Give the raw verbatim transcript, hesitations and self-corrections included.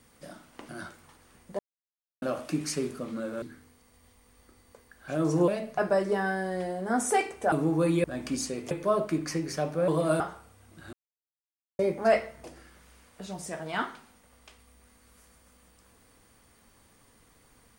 Voilà. Alors, qui que c'est comme... Euh, alors, vous... Ah bah, il y a un insecte. Vous voyez, ben, qui c'est? Je sais pas qui que c'est que ça peut être. Euh, ah. Ouais, j'en sais rien.